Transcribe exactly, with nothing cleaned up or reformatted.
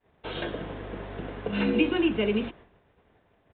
Visualizza le missioni.